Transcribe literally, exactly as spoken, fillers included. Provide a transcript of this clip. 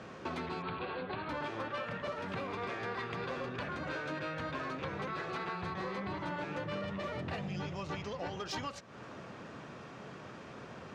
Emily was little older. She was